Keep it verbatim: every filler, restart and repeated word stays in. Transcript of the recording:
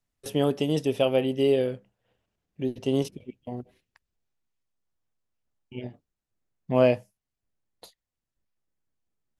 se met au tennis de faire valider euh, le tennis. Ouais. Ouais.